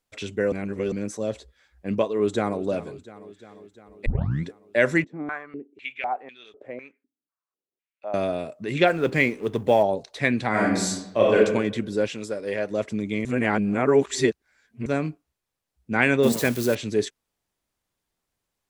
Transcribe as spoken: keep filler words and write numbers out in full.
just barely under minutes left, and Butler was down eleven. And every time he got into the paint, uh, he got into the paint with the ball ten times of their twenty-two possessions that they had left in the game. Them nine of those ten possessions they scored.